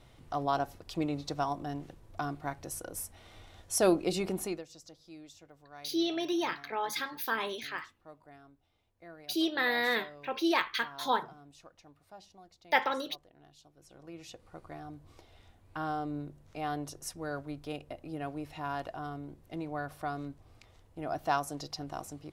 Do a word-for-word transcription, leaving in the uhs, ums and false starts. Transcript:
a lot of community development um, practices. So as you can see, there's just a huge sort of variety. พี่ไม่ได้อยากรอช่างไฟค่ะพี่มาเพราะพี่อยากพักผ่อนแต่ตอนนี้ Um, and where we gain, you know, we've had um, anywhere from, you know, a thousand to ten thousand people.